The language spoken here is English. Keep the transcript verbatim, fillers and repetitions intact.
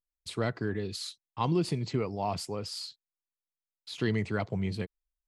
this record is I'm listening to it lossless, streaming through Apple Music.